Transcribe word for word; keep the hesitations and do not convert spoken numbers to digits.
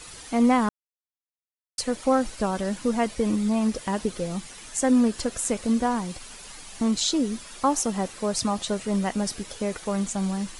And now her fourth daughter, who had been named Abigail, suddenly took sick and died. And she also had four small children that must be cared for in some way.